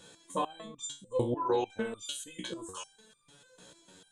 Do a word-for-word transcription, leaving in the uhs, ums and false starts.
find the world has feet of